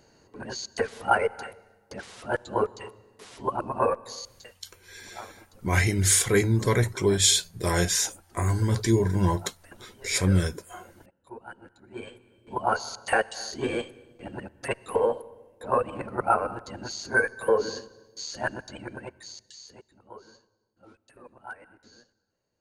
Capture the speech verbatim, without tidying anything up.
Mae hi'n ffrind o'r eglwys ddaeth am y diwrnod llynedd. In a pickle, going around in circles, sending mixed signals of two minds.